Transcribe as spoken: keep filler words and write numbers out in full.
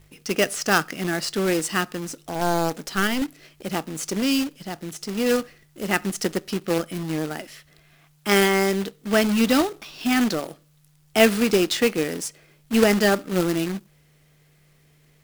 to get stuck in our stories happens all the time. It happens to me. It happens to you. It happens to the people in your life. And when you don't handle everyday triggers, you end up ruining